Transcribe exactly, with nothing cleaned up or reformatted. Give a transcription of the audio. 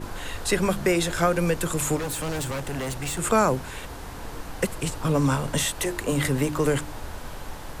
zich mag bezighouden met de gevoelens van een zwarte lesbische vrouw. Het is allemaal een stuk ingewikkelder